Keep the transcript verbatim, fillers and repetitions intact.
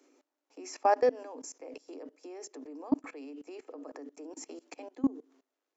His father notes that he appears to be more creative about the things he can do.